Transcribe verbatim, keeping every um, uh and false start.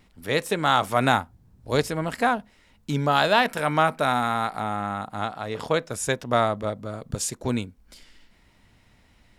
ועצם ההבנה, או עצם המחקר, היא מעלה את רמת ה- ה- ה- היכולת לשאת ב- ב- ב- בסיכונים.